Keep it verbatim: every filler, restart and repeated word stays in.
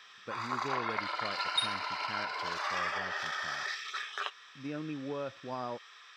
but he was already quite a cranky character as far as I can tell. The only worthwhile